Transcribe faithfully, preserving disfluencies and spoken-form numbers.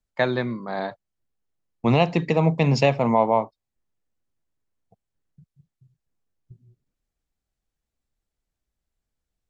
نتكلم آه، ونرتب كده، ممكن نسافر مع بعض.